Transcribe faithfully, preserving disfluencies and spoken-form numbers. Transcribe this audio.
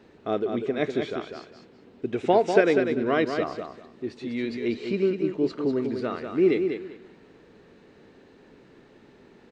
uh, that we can exercise. The default setting in RideSoft is to use a heating equals cooling design, meaning